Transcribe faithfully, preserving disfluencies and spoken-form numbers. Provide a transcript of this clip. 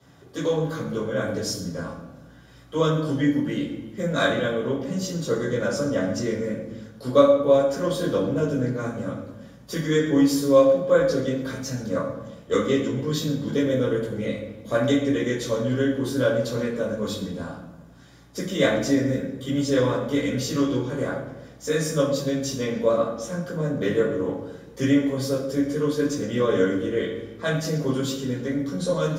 뜨거운 감동을 안겼습니다. 또한 구비구비 흥아리랑으로 펜신 저격에 나선 양지은은 국악과 트롯을 너무나 드는가 하면 특유의 보이스와 폭발적인 가창력, 여기에 눈부신 무대 매너를 통해 관객들에게 전율을 고스란히 전했다는 것입니다. 특히 양지은은 김희재와 함께 엠시로도 활약, 센스 넘치는 진행과 상큼한 매력으로 드림 콘서트 트롯의 재미와 열기를 한층 고조시키는 등 풍성한